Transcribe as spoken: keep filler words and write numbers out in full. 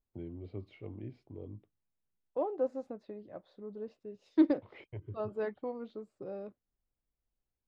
nehmen. Das hört sich am ehesten an. Und das ist natürlich absolut richtig. Das Okay. war ein sehr komisches äh,